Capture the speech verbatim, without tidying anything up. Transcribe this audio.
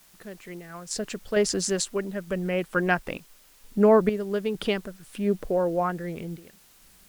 country now, and such a place as this wouldn't have been made for nothing, nor be the living camp of a few poor wandering Indians.